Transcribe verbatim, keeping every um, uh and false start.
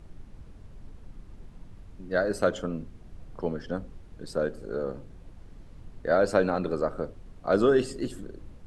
Ja, ist halt schon komisch, ne? Ist halt, äh, ja, ist halt eine andere Sache. Also ich, ich